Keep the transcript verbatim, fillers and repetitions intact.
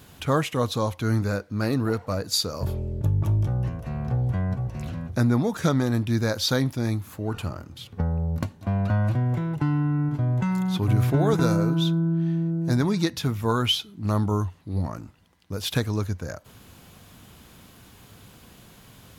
Tar starts off doing that main riff by itself. And then we'll come in and do that same thing four times. So we'll do four of those, and then we get to verse number one. Let's take a look at that.